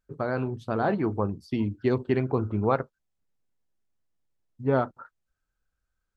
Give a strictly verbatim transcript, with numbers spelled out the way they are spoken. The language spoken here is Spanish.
pagan un salario cuando, si ellos quieren continuar. Ya,